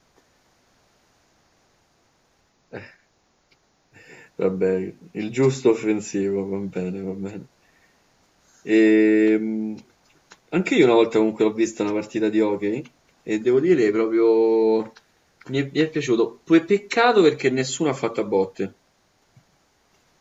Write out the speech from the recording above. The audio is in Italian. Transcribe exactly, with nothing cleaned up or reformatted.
Vabbè, il giusto offensivo, va bene, va bene. E, anche io una volta comunque ho visto una partita di hockey e devo dire proprio mi è, mi è piaciuto. Poi peccato perché nessuno ha fatto a botte.